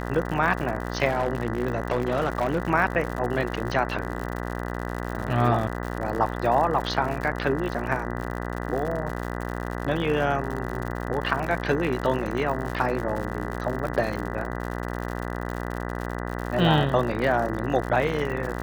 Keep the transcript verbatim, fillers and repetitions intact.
nước mát nè, xe ông hình như là tôi nhớ là có nước mát đấy, ông nên kiểm tra thử. À. Lọc, và lọc gió, lọc xăng các thứ chẳng hạn. Bố nếu như um, bố thắng các thứ thì tôi nghĩ ông thay rồi thì không vấn đề gì cả. Nên ừ. là tôi nghĩ là những mục đấy